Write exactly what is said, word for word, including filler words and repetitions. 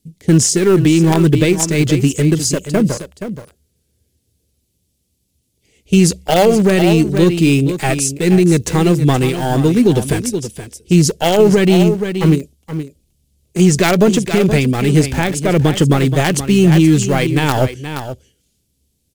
consider being on the debate stage at the end of September. He's already looking at spending a ton of money on the legal defense. He's already, I mean, I mean, he's got a bunch of campaign money. His PAC's got a bunch of money. That's being used right now